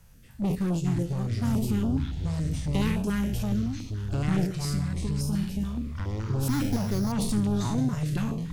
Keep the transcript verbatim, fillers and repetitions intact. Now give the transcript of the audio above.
because you walk like him, act like him, make disciples like him, fight like a lost in your own life. Don't